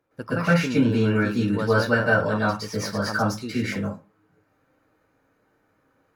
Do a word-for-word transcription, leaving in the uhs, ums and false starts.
The question being reviewed was whether or not this was constitutional.